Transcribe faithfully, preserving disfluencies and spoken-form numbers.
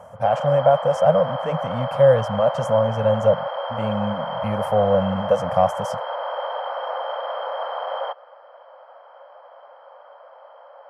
passionately about this, I don't think that you care as much as long as it ends up being beautiful and doesn't cost us